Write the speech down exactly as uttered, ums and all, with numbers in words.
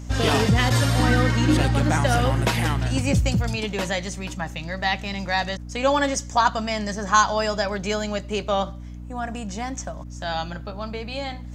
So yeah. We've had some oil heating up on the stove. On the counter. The easiest thing for me to do is I just reach my finger back in and grab it. So you don't want to just plop them in. This is hot oil that we're dealing with, people. You want to be gentle. So I'm gonna put one baby in.